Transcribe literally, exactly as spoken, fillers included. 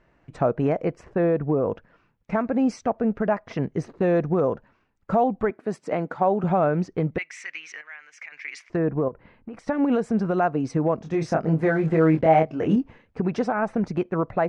utopia, it's third world. Companies stopping production is third world. Cold breakfasts and cold homes in big cities around this country is third world. Next time we listen to the lovies who want to do something very, very badly, can we just ask them to get the replacement